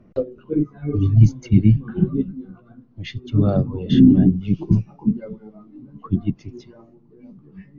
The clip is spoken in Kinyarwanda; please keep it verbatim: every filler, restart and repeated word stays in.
Minisitiri Mushikiwabo yashimangiye ko ku giti cye